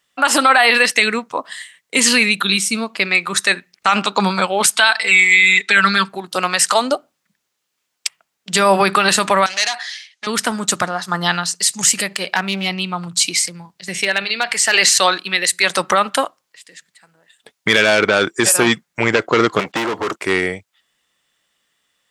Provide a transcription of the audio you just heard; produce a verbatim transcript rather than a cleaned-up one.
La banda sonora es de este grupo. Es ridiculísimo que me guste tanto como me gusta, eh, pero no me oculto, no me escondo. Yo voy con eso por bandera. Me gusta mucho para las mañanas. Es música que a mí me anima muchísimo. Es decir, a la mínima que sale sol y me despierto pronto, estoy escuchando eso. Mira, la verdad, estoy pero... muy de acuerdo contigo porque